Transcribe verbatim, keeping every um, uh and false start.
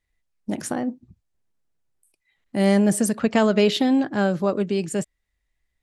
Next slide. And this is a quick elevation of what would be existing